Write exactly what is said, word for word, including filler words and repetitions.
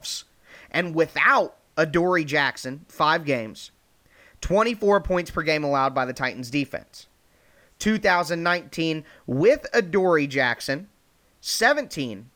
And without Adoree Jackson, five games, twenty-four points per game allowed by the Titans defense. two thousand nineteen with Adoree Jackson, seventeen